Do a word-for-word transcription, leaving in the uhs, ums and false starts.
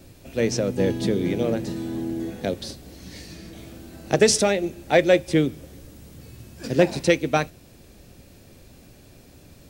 place out there too, you know, that helps. At this time, I'd like to, I'd like to take you back